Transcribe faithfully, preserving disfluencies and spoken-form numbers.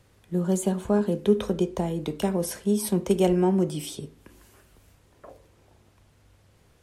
Le réservoir et d'autres détails de carrosserie sont également modifiés.